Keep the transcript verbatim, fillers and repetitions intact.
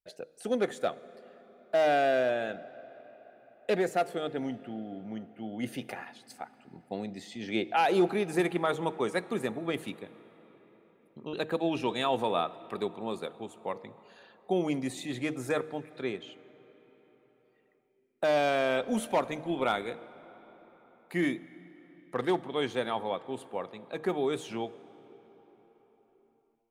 Esta. Segunda questão. Uh... A Bessat foi ontem muito, muito eficaz, de facto, com o índice X G. Ah, e eu queria dizer aqui mais uma coisa. É que, por exemplo, o Benfica acabou o jogo em Alvalade, perdeu por um a zero com o Sporting, com o índice X G de zero vírgula três. Uh, o Sporting Clube Braga, que perdeu por dois a zero em Alvalade com o Sporting, acabou esse jogo